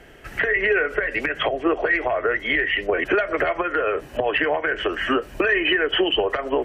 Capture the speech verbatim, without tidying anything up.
这些人在里面从事非法的渔业行为，让他们的某些方面损失，那些的处所当中